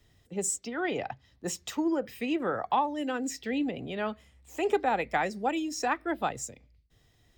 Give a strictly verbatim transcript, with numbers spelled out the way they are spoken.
hysteria, this tulip fever, all in on streaming. You know, think about it, guys. What are you sacrificing?